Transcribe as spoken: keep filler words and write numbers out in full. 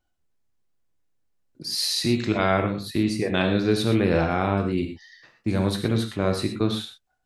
Sí, claro, sí, Cien años de soledad y digamos que los clásicos.